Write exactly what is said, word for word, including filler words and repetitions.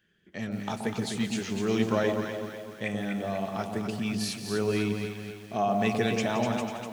and I think his future's really bright, and uh, I think he's really uh, making a challenge